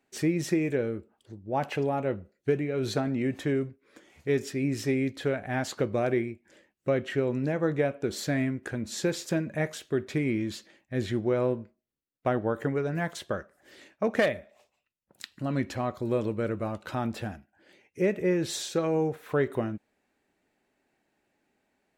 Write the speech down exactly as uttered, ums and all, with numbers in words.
It's easy to watch a lot of videos on YouTube. It's easy to ask a buddy, but you'll never get the same consistent expertise as you will by working with an expert. Okay, let me talk a little bit about content. It is so frequent